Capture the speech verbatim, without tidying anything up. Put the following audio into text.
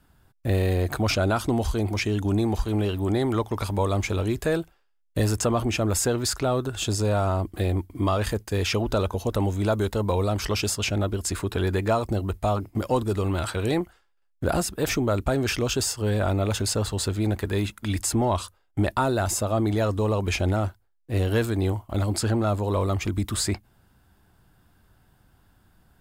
כמו שאנחנו מוכרים, כמו שארגונים מוכרים לארגונים, לא כל כך בעולם של הריטייל. זה צמח משם לסרוויס קלאוד, שזה המערכת שירות הלקוחות המובילה ביותר בעולם, שלוש עשרה שנה ברציפות על ידי גרטנר, בפער מאוד גדול מאחרים. ואז איפשהו ב-אלפיים ושלוש עשרה ההנהלה של סיילספורס הבינה כדי לצמוח מעל לעשרה מיליארד דולר בשנה revenue, אנחנו צריכים לעבור לעולם של בי טו סי.